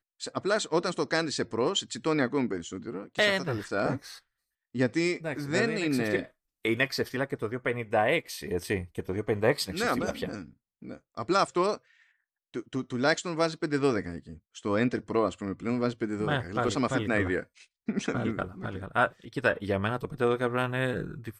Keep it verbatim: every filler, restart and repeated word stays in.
Απλά όταν το κάνεις σε Pro, σε τσιτώνει ακόμη περισσότερο και σε ε, αυτά τα λεφτά. Εντάξει. Γιατί εντάξει, δεν δηλαδή είναι. Είναι ξεφτύλα, είναι ξεφτύλα και το διακόσια πενήντα έξι, έτσι. Και το διακόσια πενήντα έξι είναι ξεφτύλα ναι, πια. Ναι, ναι. Απλά αυτό του, του, τουλάχιστον βάζει πεντακόσια δώδεκα εκεί. Στο Enter Pro, ας πούμε, πλέον βάζει πεντακόσια δώδεκα. Γλιτώσαμε αυτή την ιδέα. Πάλι καλά, πάλι καλά. Α, κοίτα, για μένα το πεντακόσια δώδεκα πρέπει να είναι